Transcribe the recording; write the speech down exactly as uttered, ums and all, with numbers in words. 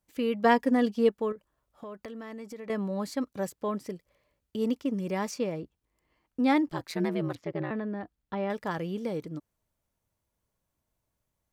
Feedback നൽകിയപ്പോൾ hotel മാനേജരുടെ മോശം റെസ്പൊൺസിൽ എനിക്ക് നിരാശയായി. ഞാൻ ഭക്ഷണ വിമർശകനാണെന്ന് അയാൾക്ക് അറിയില്ലായിരുന്നു.